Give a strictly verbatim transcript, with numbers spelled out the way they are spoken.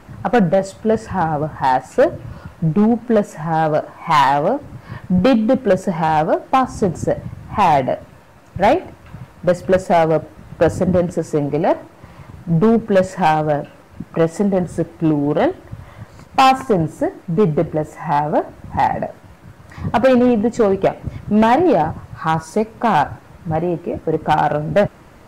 അപ്പോൾ does plus have has, do plus have have, did plus have past tense had. Right? Does plus have present tense singular, do plus have present tense plural, past tense did plus have had. അപ്പോൾ ഇനി ഇത് ചോദിക്കാം, Maria has A car, മരിയയ്ക്ക് ഒരു car ഉണ്ട്.